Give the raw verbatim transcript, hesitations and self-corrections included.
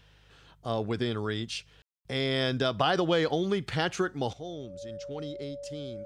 uh, within reach. And uh, by the way, only Patrick Mahomes in twenty eighteen